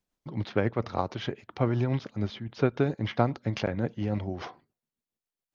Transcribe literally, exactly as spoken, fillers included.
Um zwei quadratische Eckpavillons an der Südseite entstand ein kleiner Ehrenhof.